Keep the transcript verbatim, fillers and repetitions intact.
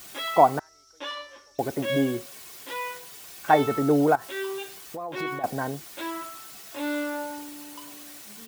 ก่อนหน้านี้ก็ปกติดีใครจะไปรู้ล่ะว่าเขาคิดแบบนั้น